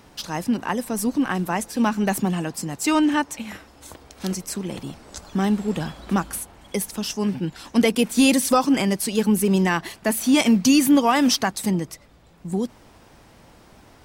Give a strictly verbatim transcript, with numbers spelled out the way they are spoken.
Streifen und alle versuchen, einem weiszumachen, dass man Halluzinationen hat. Ja. Hören Sie zu, Lady. Mein Bruder, Max, ist verschwunden. Und er geht jedes Wochenende zu Ihrem Seminar, das hier in diesen Räumen stattfindet. Wo